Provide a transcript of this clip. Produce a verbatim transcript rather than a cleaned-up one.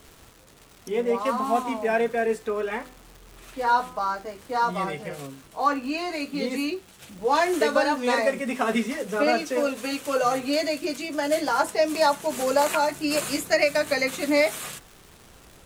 ये देखिए बहुत ही प्यारे प्यारे स्टॉल हैं। क्या बात है, क्या बात है। और ये देखिए जी वन डबल नाइन करके दिखा दीजिए। बिल्कुल बिल्कुल। और ये देखिए जी, मैंने लास्ट टाइम भी आपको बोला था कि ये इस तरह का कलेक्शन है।